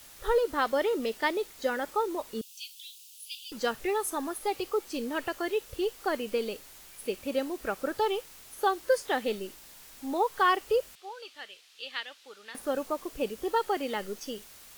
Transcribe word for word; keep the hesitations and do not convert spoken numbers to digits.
ଭଳି ଭାବରେ ମେକାନିକ୍ ଜଣକ ମୋ ଇଞ୍ଜିନ୍‌ର ଜଟିଳ ସମସ୍ୟାଟିକୁ ଚିହ୍ନଟ କରି ଠିକ୍ କରିଦେଲେ। ସେଥିରେ ମୁଁ ପ୍ରକୃତରେ ସନ୍ତୁଷ୍ଟ ହେଲି। ମୋ କାର୍‌ଟି ପୁଣି ଥରେ ଏହାର ପୁରୁଣା ସ୍ୱରୂପକୁ ଫେରିଥିବା ପରି ଲାଗୁଛି।